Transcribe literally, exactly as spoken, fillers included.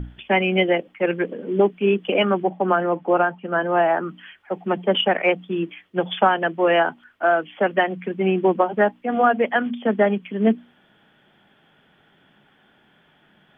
شانی نەدەکرد لۆپی کە ئێمە بۆ خۆمان وەک گۆڕان پێمان وایە ئەم حکوومەتە شەرعەتی نوقسانە بۆیە سەردانیکردنی بۆ بەغدا پێم وابێ ئەم سەردانیکردنە